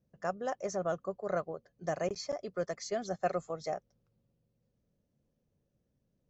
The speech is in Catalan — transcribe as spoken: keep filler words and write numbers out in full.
Destacable és el balcó corregut, de reixa i proteccions de ferro forjat.